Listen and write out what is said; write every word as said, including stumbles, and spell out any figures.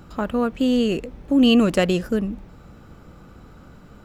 ขอโทษพี่พรุ่งนี้หนูจะดีขึ้น